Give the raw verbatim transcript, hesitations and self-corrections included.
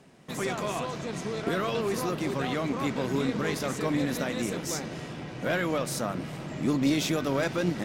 For your cause. We're always looking for young people who embrace our communist ideals. Very well, son. You'll be issued a weapon